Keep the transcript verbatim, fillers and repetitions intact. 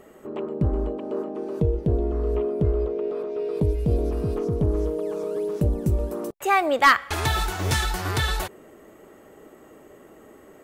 티아입니다.